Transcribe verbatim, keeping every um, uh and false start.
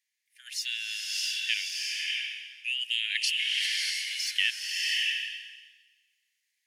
versus, you know, all the exposed parts of the skin.